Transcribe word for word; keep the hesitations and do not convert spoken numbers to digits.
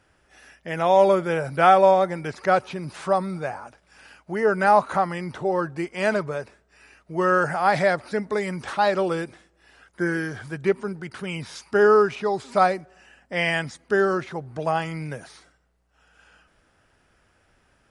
and all of the dialogue and discussion from that. We are now coming toward the end of it, where I have simply entitled it the, the difference between spiritual sight and spiritual blindness.